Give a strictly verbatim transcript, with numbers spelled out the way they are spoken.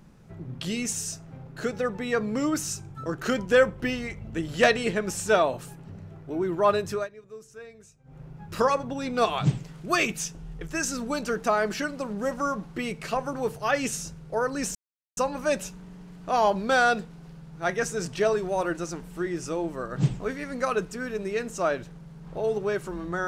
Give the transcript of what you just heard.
Geese? Could there be a moose? Or could there be the Yeti himself? Will we run into any of those things? Probably not. Wait! If this is winter time, shouldn't the river be covered with ice? Or at least some of it? Oh man. I guess this jelly water doesn't freeze over. We've even got a dude in the inside. All the way from America.